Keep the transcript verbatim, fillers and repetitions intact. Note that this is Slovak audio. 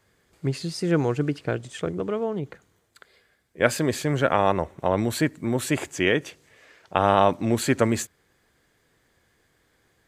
Myslíš si, že môže byť každý človek dobrovoľník? Ja si myslím, že áno, ale musí, musí chcieť a musí to myslieť.